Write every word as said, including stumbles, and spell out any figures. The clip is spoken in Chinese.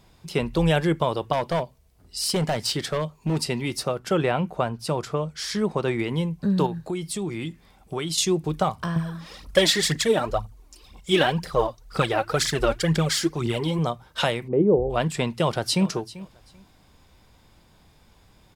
天东亚日报的报道，现代汽车目前预测这两款轿车失火的原因都归咎于维修不当。嗯、但是是这样的，伊兰特和雅克士的真正事故原因呢，还没有完全调查清楚。